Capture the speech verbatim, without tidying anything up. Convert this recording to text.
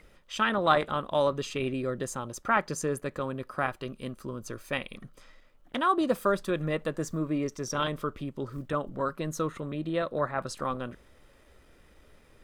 shine a light on all of the shady or dishonest practices that go into crafting influencer fame. And I'll be the first to admit that this movie is designed for people who don't work in social media or have a strong understanding